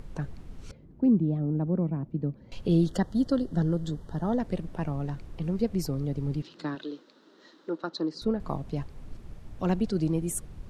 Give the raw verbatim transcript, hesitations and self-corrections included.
Quindi è un lavoro rapido e i capitoli vanno giù parola per parola e non vi è bisogno di modificarli. Non faccio nessuna copia. Ho l'abitudine di